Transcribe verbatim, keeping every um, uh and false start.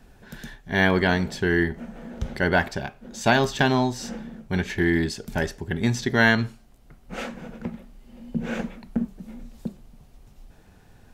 And we're going to go back to sales channels. We're going to choose Facebook and Instagram.